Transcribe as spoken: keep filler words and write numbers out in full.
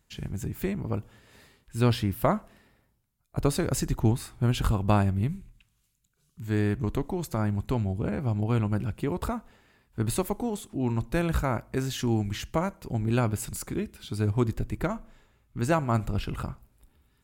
שמזייפים, אבל זו השאיפה. אתה עושה, עשיתי קורס במשך ארבעה ימים, ובאותו קורס אתה עם אותו מורה, והמורה לומד להכיר אותך, ובסוף הקורס הוא נותן לך איזשהו משפט או מילה בסנסקריט, שזה הודית עתיקה, וזה המנטרה שלך.